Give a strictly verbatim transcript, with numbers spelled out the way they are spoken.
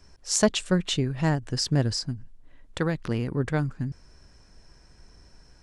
Such virtue had this medicine, directly it were drunken.